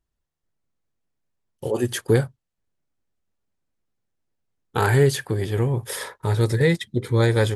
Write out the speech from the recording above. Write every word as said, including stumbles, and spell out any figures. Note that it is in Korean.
어디 축구요? 아, 해외 축구 위주로? 아, 저도 해외 축구 좋아해가지고